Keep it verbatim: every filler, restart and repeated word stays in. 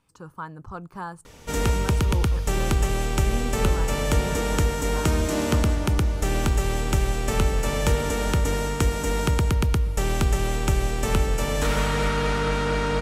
to find the podcast.